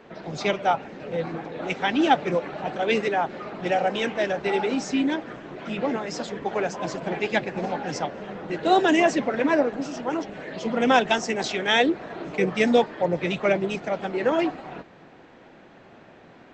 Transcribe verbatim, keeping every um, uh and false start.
con cierta eh, lejanía, pero a través de la, de la herramienta de la telemedicina. Y bueno, esas son un poco las, las estrategias que tenemos pensado. De todas maneras, el problema de los recursos humanos es un problema de alcance nacional, que entiendo por lo que dijo la ministra también hoy,